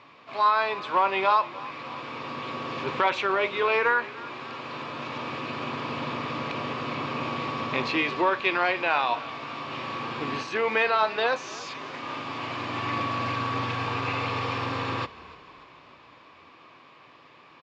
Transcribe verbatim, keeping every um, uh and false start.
Lines running up the pressure regulator, and she's working right now. If you zoom in on this,